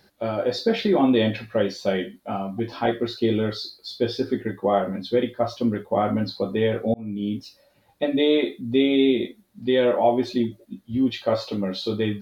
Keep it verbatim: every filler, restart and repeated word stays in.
uh, especially on the enterprise side, uh, with hyperscalers specific requirements, very custom requirements for their own needs, and they they they are obviously huge customers, so they